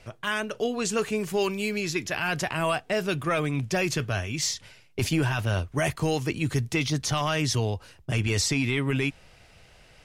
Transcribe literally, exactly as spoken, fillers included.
and always looking for new music to add to our ever-growing database. If you have a record that you could digitize or maybe a C D release,